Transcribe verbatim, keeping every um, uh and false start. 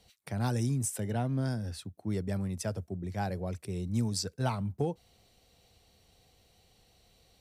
canale Instagram su cui abbiamo iniziato a pubblicare qualche news lampo.